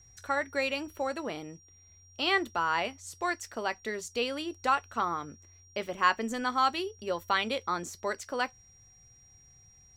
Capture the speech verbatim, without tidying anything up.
card grading for the win, and by sports collectors daily dot com. If it happens in the hobby, you'll find it on Sports Collect.